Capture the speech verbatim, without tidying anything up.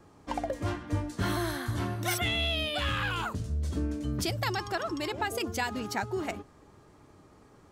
चिंता मत करो, मेरे पास एक जादुई चाकू है।